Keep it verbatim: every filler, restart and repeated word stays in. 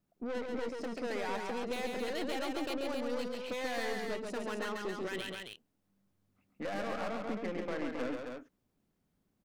there's some curiosity there, but really, I don't think anyone really cares what someone else is running. Yeah, I don't, I don't think anybody does.